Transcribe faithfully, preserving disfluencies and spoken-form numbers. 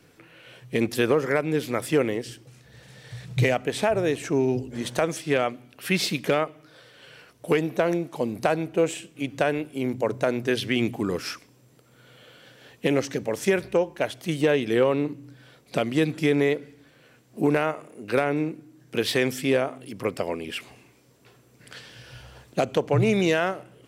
entre dos grandes naciones que, a pesar de su distancia física, cuentan con tantos y tan importantes vínculos, en los que, por cierto, Castilla y León también tiene una gran presencia y protagonismo. La toponimia